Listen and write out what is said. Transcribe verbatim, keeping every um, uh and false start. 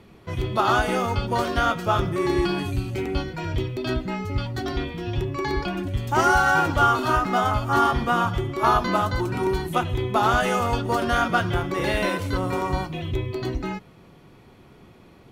bayo bona pambili hamba hamba hamba hamba kuluva bayo bona banamehlo